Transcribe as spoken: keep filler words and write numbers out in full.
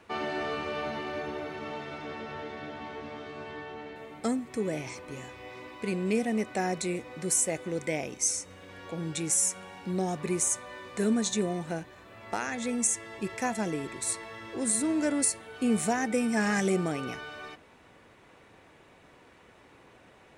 Antuérpia, primeira metade do século dez. Condes, nobres, damas de honra, pajens e cavaleiros. Os húngaros invadem a Alemanha.